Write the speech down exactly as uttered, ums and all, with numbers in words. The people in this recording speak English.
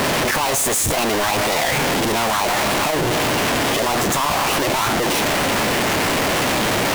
And Christ is standing right there. You know, like, hey, would you like to talk? You know,